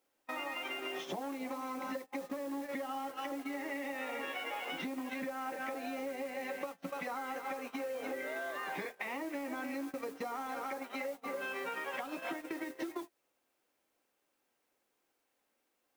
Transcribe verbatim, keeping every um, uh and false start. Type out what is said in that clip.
सोनी बात किसे नू प्यार करिए जिन्हों प्यार करिए बस प्यार करिए फिर एवें ना निंद विचार करिए। कल पिंड विच